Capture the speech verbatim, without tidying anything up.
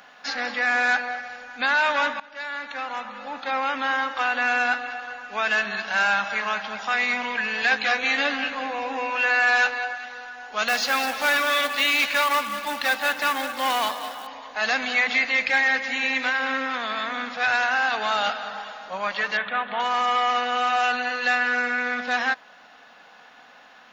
سجى ما ودعك ربك وما قلى وللآخرة خير لك من الأولى ولسوف يعطيك ربك فترضى ألم يجدك يتيما فآوى ووجدك ضالا فهدى